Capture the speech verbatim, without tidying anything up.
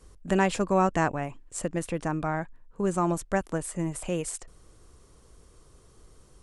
"Then I shall go out that way," said Mister Dunbar, who was almost breathless in his haste.